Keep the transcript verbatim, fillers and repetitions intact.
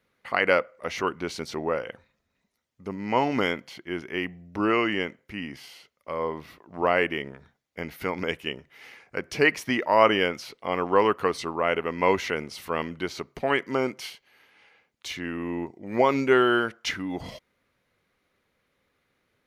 tied up a short distance away. The Moment is a brilliant piece of writing and filmmaking. It takes the audience on a roller coaster ride of emotions, from disappointment to wonder to